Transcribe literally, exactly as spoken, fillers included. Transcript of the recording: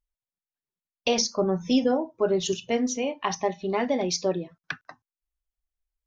Es conocido por el suspense hasta el final de la historia.